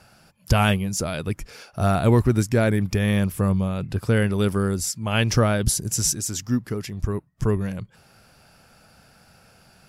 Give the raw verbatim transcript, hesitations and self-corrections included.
dying inside. Like uh, I work with this guy named Dan from uh, Declare and Deliver. It's Mind Tribes. It's this, it's this group coaching pro- program.